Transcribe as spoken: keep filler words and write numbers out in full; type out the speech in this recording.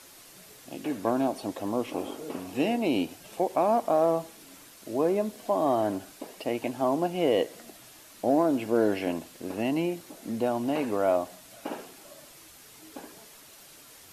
I do burn out some commercials. Vinny, for uh-oh. William Fun taking home a hit. Orange version. Vinny Del Negro.